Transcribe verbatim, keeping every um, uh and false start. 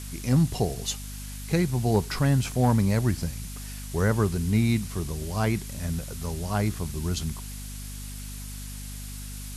the impulse capable of transforming everything, wherever the need for the light and the life of the risen